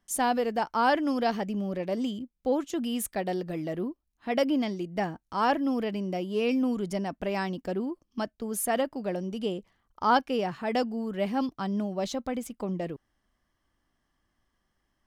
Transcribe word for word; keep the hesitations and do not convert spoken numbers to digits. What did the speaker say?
ಸಾವಿರದ ಆರುನೂರ ಹದಿಮೂರರಲ್ಲಿ ಪೋರ್ಚುಗೀಸ್ ಕಡಲ್ಗಳ್ಳರು ಹಡಗಿನಲ್ಲಿದ್ದ ಆರುನೂರರಿಂದ ಏಳುನೂರು ಜನ ಪ್ರಯಾಣಿಕರು ಮತ್ತು ಸರಕುಗಳೊಂದಿಗೆ ಆಕೆಯ ಹಡಗು ರೆಹಮ್ ಅನ್ನು ವಶಪಡಿಸಿಕೊಂಡರು.